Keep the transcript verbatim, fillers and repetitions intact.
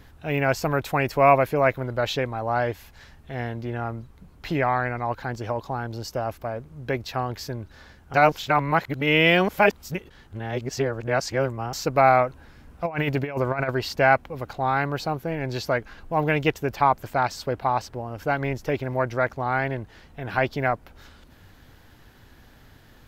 Uh, you know, summer twenty twelve, I feel like I'm in the best shape of my life, and you know, I'm PRing on all kinds of hill climbs and stuff by big chunks, and that's about, oh, I need to be able to run every step of a climb or something, and just like, well, I'm going to get to the top the fastest way possible, and if that means taking a more direct line and, and hiking up